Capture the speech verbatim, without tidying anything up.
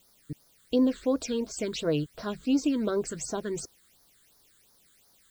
In the fourteenth century, Carthusian monks of southern